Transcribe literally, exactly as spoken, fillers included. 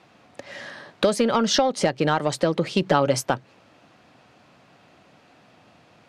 Tosin on Scholziakin arvosteltu hitaudesta.